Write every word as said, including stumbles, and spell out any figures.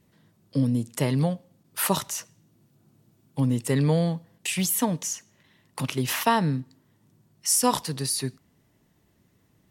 on est tellement forte, on est tellement puissante. Quand les femmes sortent de ce